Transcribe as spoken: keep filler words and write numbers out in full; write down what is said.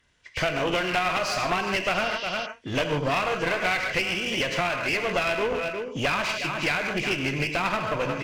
नौदण्डाः सामान्यतः लघुभारदृढकाष्ठैः यथा देवदारो याश्च इत्यादिभिः निर्मिताः भवन्ति।